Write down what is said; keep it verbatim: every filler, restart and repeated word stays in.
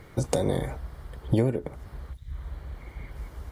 だったね。夜